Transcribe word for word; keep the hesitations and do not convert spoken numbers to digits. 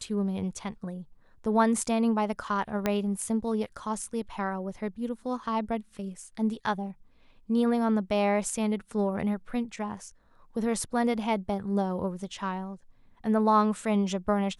to him intently. The one standing by the cot, arrayed in simple yet costly apparel, with her beautiful high-bred face, and the other, kneeling on the bare, sanded floor in her print dress, with her splendid head bent low over the child, and the long fringe of burnished